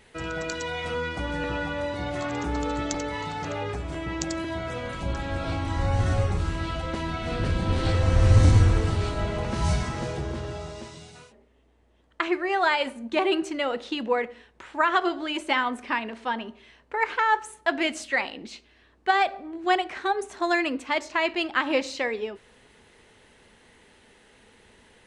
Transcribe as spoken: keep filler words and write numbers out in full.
I realize getting to know a keyboard probably sounds kind of funny, perhaps a bit strange. But when it comes to learning touch typing, I assure you,